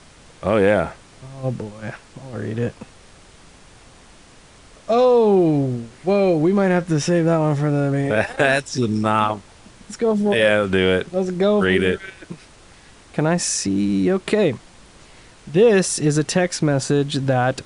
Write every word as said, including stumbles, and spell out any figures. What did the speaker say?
Oh, yeah. Oh, boy. I'll read it. Oh, whoa. We might have to save that one for the... Man. That's a knob. Let's go for yeah, it. Yeah, I'll do it. Let's go read for it. it. Can I see? Okay. This is a text message that